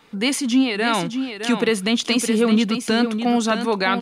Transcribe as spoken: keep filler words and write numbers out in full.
desse dinheirão, desse dinheirão que o presidente tem se reunido tanto com os advogados